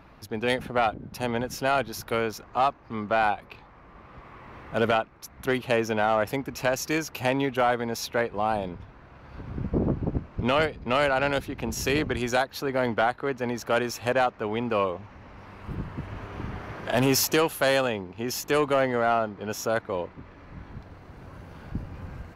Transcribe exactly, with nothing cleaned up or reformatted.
He's been doing it for about ten minutes now. It just goes up and back at about three K's an hour. I think the test is, can you drive in a straight line? No, no, I don't know if you can see, but he's actually going backwards and he's got his head out the window. And he's still failing. He's still going around in a circle.